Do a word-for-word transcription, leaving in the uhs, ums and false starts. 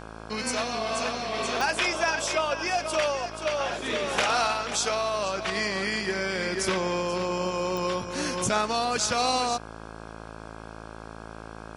عزیزم شادی تو، عزیزم شادی تو، تماشا